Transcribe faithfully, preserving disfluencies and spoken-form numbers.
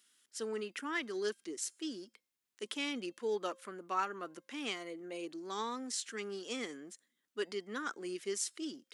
So when he tried to lift his feet, the candy pulled up from the bottom of the pan and made long, stringy ends, but did not leave his feet.